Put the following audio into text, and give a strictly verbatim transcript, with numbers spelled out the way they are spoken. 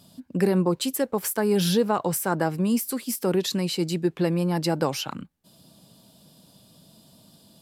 Grębocice powstaje żywa osada w miejscu historycznej siedziby plemienia Dziadoszan.